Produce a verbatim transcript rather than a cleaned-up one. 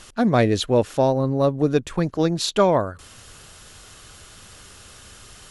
I might as well fall in love with a twinkling star.